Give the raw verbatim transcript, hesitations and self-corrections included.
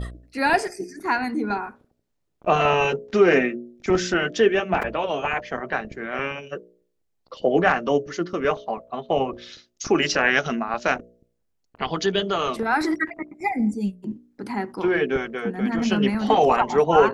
主要是食材问题吧？呃，对，就是这边买到的拉皮儿，感觉口感都不是特别好，然后处理起来也很麻烦。然后这边的，主要是它那个韧劲不太够，对对对对，可能它就是你那个没有那泡个狡滑。完之后，